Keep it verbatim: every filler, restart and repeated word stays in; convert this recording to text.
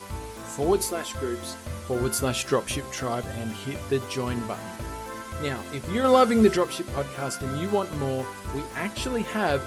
forward slash groups, forward slash dropship tribe, and hit the join button. Now, if you're loving the Dropship Podcast and you want more, we actually have